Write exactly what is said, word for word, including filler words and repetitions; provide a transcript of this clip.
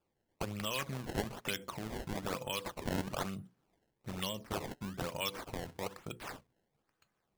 Im Norden grenzt der Kofoeder Ortsgrund an, im Nordwesten der Ortsrand Bockwitz.